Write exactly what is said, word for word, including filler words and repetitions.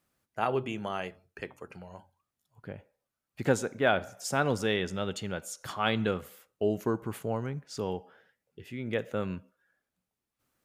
That would be my pick for tomorrow. Okay. Because, yeah, San Jose is another team that's kind of overperforming. So if you can get them